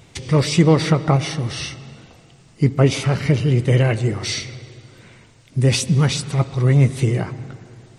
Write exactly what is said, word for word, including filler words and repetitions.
explosivos ocasos y paisajes literarios de nuestra provincia